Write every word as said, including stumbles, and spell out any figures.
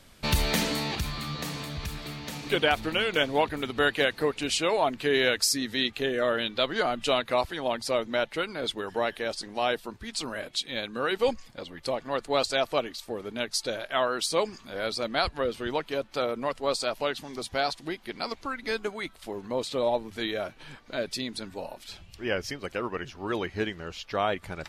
Good afternoon and welcome to the Bearcat Coaches Show on K X C V K R N W. I'm John Coffey alongside with Matt Tritton as we're broadcasting live from Pizza Ranch in Maryville as we talk Northwest Athletics for the next uh, hour or so. As uh, Matt, as we look at uh, Northwest Athletics from this past week, another pretty good week for most of all of the uh, uh, teams involved. Yeah, it seems like everybody's really hitting their stride kind of